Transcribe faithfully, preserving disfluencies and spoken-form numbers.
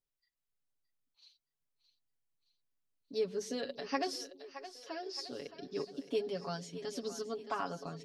也不是，它跟它跟它跟水有一点点关系，但是不是这么大的关系。